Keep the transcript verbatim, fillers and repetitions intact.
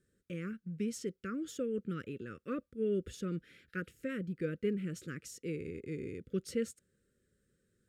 er visse dagsordner eller opråb, som retfærdiggør den her slags øh, øh, protest.